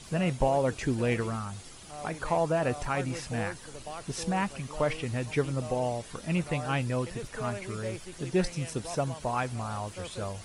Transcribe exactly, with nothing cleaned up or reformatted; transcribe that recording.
then a ball or two later on. I call that a tidy smack. The smack in question had driven the ball, for anything I know to the contrary, the distance of some five miles or so.